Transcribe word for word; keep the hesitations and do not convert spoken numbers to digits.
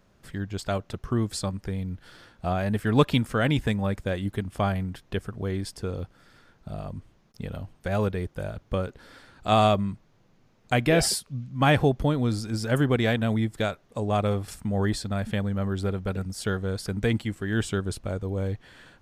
if you're just out to prove something. Uh, and if you're looking for anything like that, you can find different ways to, um, you know, validate that. But um, I guess yeah. my whole point was, is everybody I know, we've got a lot of Maurice and I family members that have been in the service, and thank you for your service, by the way.